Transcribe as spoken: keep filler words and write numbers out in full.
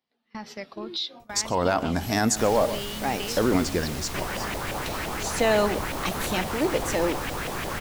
That's it, Coach. Let's call it out when the hands go up. Right. Everyone's getting these calls. So I can't believe it. So